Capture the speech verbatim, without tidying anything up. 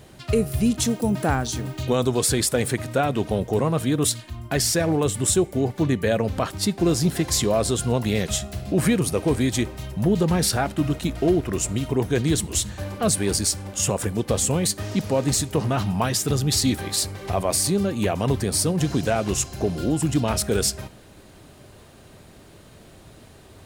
Evite o contágio. Quando você está infectado com o coronavírus, as células do seu corpo liberam partículas infecciosas no ambiente. O vírus da Covid muda mais rápido do que outros micro-organismos. Às vezes, sofrem mutações e podem se tornar mais transmissíveis. A vacina e a manutenção de cuidados, como o uso de máscaras,